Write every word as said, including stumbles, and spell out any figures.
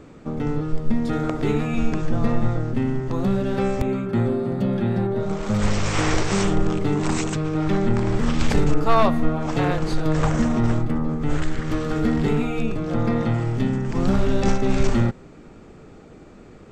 Call from that time to lean on what I think.